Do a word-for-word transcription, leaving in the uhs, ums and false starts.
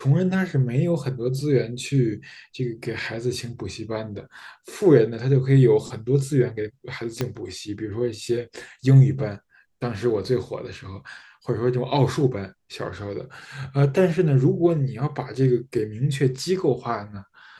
穷人他是没有很多资源去这个给孩子请补习班的，富人呢他就可以有很多资源给孩子进补习，比如说一些英语班，当时我最火的时候，或者说这种奥数班，小时候的，呃，但是呢，如果你要把这个给明确机构化呢，